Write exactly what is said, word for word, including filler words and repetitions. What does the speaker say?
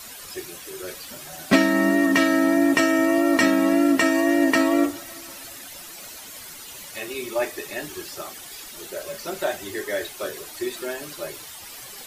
signature licks on that. And you like to end with something with that. Like sometimes you hear guys play it with two strings, like